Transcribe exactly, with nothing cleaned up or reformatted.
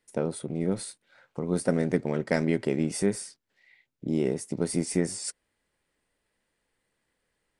Estados Unidos, por justamente como el cambio que dices. Y este, pues sí, sí es